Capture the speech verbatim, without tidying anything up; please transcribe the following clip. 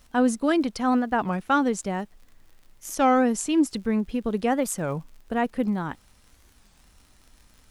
I was going to tell him about my father's death. Sorrow seems to bring people together so, but I could not.